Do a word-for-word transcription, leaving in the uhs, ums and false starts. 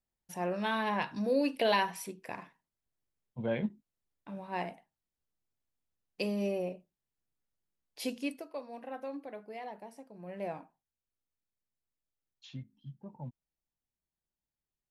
Usar una muy clásica. Ok. Vamos a ver. Eh, chiquito como un ratón, pero cuida la casa como un león. Chiquito como